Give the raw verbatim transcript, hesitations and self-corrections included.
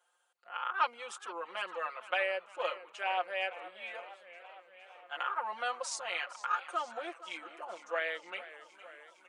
I'm used to remembering a bad foot, which I've had for years. And I remember saying, I come with you, don't drag me.